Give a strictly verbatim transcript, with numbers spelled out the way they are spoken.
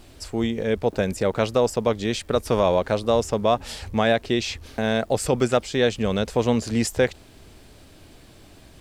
swój potencjał. Każda osoba gdzieś pracowała, każda osoba ma jakieś osoby zaprzyjaźnione, tworząc listę